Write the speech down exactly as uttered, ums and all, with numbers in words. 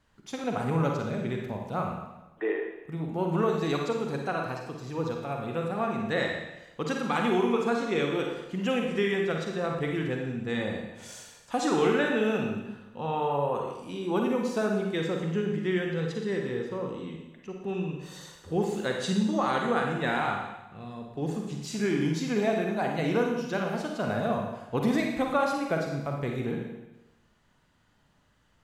최근에 많이 올랐잖아요, 미래통합당. 네. 그리고 뭐 물론 이제 역전도 됐다가 다시 또 뒤집어졌다가 뭐 이런 상황인데 어쨌든 많이 오른 건 사실이에요. 그 김종인 비대위원장 체제한 백 일 됐는데 사실 원래는 어, 이 원희룡 지사님께서 김종인 비대위원장 체제에 대해서 이 조금 보수, 아, 진보 아류 아니냐, 어, 보수 기치를 유지를 해야 되는 거 아니냐 이런 주장을 하셨잖아요. 어떻게 평가하십니까 지금 한 백 일을?